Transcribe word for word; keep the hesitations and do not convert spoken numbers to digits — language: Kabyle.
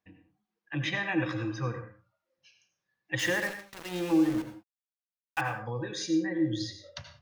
أمشي أنا نخدم ثورة أشارك مولانا أعبوضي وسيماني بزاف.